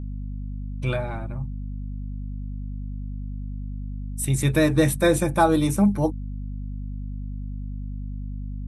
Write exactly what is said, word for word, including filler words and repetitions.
Claro. Sí, sí, te, te- te- se estabiliza un poco.